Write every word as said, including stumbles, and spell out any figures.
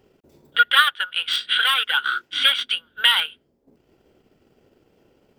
De datum is vrijdag zestien mei.